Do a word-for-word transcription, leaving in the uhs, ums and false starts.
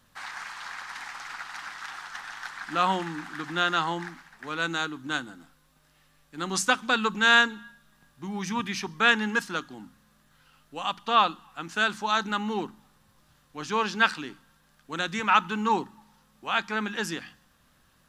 لهم لبنانهم ولنا لبناننا. إن مستقبل لبنان بوجود شبان مثلكم وأبطال أمثال فؤاد نمور وجورج نخلي ونديم عبد النور وأكرم الإزح